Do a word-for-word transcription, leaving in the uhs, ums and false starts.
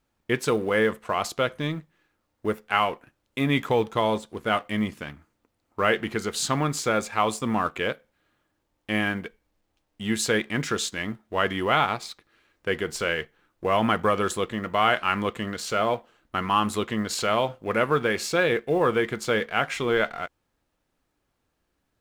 It's a way of prospecting without any cold calls, without anything, right? Because if someone says, how's the market? And you say, interesting, why do you ask? They could say, well, my brother's looking to buy, I'm looking to sell, my mom's looking to sell, whatever they say. Or they could say, actually, I,